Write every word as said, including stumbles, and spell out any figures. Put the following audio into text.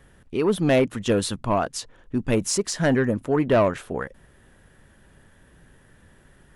It was made for Joseph Potts, who paid six hundred forty dollars for it.